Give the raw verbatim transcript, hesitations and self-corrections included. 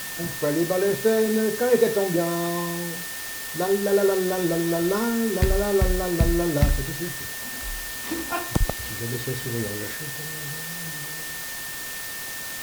On fait les balles saines quand les têtes sont bien. La la la la la la la la la la la la la la la la. C'est tout de suite. Je vais laisser sourire la chute.